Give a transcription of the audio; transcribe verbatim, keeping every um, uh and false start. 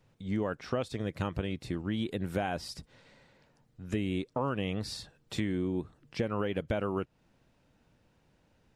you are trusting the company to reinvest the earnings to generate a better return